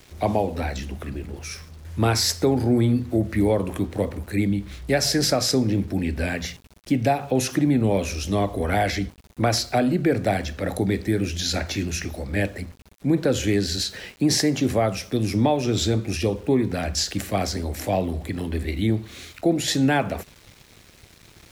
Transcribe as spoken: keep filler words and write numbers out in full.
a maldade do criminoso. Mas tão ruim ou pior do que o próprio crime é a sensação de impunidade que dá aos criminosos não a coragem, mas a liberdade para cometer os desatinos que cometem, muitas vezes incentivados pelos maus exemplos de autoridades que fazem ou falam o que não deveriam, como se nada